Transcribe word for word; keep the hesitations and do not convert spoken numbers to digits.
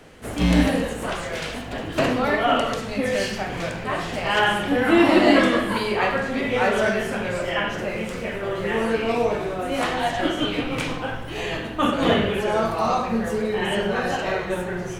I'll continue to send that.